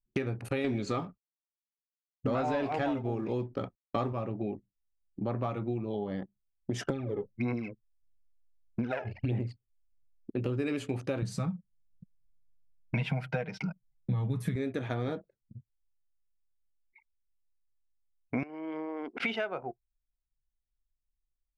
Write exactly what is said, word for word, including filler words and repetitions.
كده أنت فاهمني صح؟ اللي هو زي اه اربع الكلب رجول. والقطة، أربع رجول، بأربع رجول هو يعني، مش كانجرو. مم. لا. ماشي. أنت قلت لي مش مفترس صح؟ مش مفترس، لا. موجود في جنينة الحيوانات؟ مم. في شبهه.